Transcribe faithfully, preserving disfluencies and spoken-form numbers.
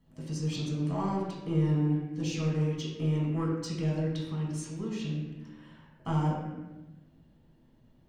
the physicians involved in the shortage and work together to find a solution. Uh,